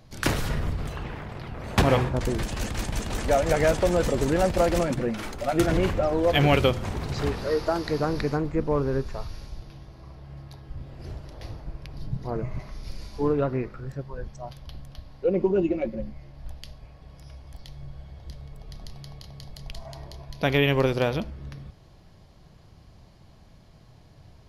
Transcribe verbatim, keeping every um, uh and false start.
Muero. Ya, ya queda todo nuestro, cubrir la entrada que no entren. La dinamita o... He muerto. Sí, eh, tanque, tanque, tanque por derecha. Vale. Cubro yo aquí, porque se puede estar. Yo ni cubro allí que no entren. Tanque viene por detrás, ¿eh?